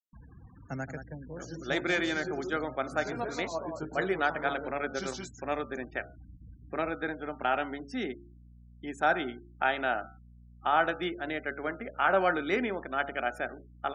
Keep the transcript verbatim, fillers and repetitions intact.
Librarian యొక్క ఉద్యోగం కొనసాగించుకుని మళ్ళీ నాటకాలను పునరుద్ధరణ పునరుద్ధరించారు పునరుద్ధరించడం ప్రారంభించి ఈసారి ఆయన ఆడది అనేటటువంటి ఆడవాళ్లు లేని ఒక నాటిక రాశారు.